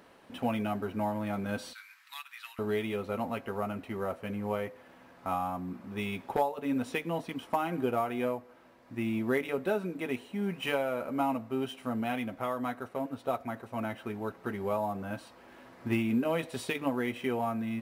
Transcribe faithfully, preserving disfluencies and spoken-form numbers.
twenty numbers normally on this. A lot of these older radios, I don't like to run them too rough anyway. Um, the quality in the signal seems fine, good audio. The radio doesn't get a huge uh, amount of boost from adding a power microphone. The stock microphone actually worked pretty well on this. The noise to signal ratio on these